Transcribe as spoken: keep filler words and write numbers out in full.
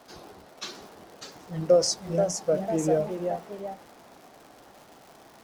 Endosperm bacteria